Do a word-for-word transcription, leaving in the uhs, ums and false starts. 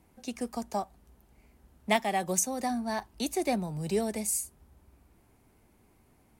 聞くこと。だからご相談はいつでも無料です。